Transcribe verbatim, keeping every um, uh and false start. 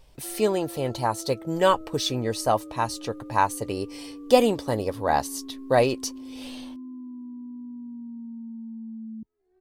feeling fantastic, not pushing yourself past your capacity, getting plenty of rest, right?